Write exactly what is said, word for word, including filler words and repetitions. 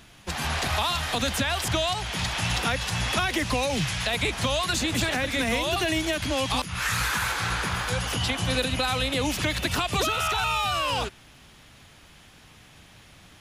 Ah, oder zählt das Goal? Er, er gibt Goal. Er gibt Goal, der Schiedsrichter hat ihn hinter der Linie genommen. Ah. Chip wieder in die blaue Linie, aufgerückt, der Capo-Schuss, Goal!